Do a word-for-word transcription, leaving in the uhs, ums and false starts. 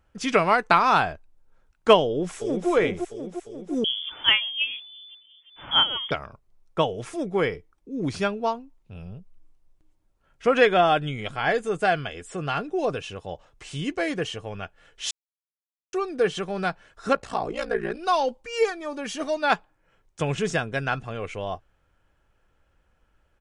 急转弯答案：苟富贵，等苟富贵勿相忘。嗯，说这个女孩子在每次难过的时候、疲惫的时候呢，顺的时候呢，和讨厌的人闹别扭的时候呢，总是想跟男朋友说：